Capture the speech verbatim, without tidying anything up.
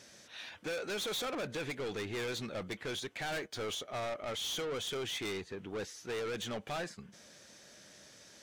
There, there's a sort of a difficulty here, isn't there, because the characters are, are so associated with the original Python.